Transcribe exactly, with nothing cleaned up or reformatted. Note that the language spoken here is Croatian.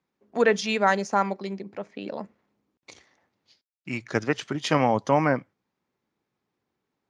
uređivanje samog LinkedIn profila. I kad već pričamo o tome,